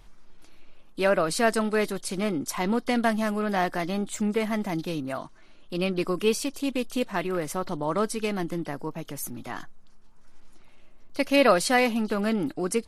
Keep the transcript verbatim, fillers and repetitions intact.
이어 러시아 정부의 조치는 잘못된 방향으로 나아가는 중대한 단계이며 이는 미국이 씨티비티 발효에서 더 멀어지게 만든다고 밝혔습니다. 특히 러시아의 행동은 오직